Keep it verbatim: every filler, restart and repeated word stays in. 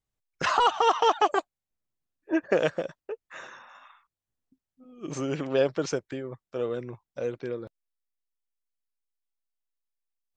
Sí, bien perceptivo, pero bueno, a ver, tírala.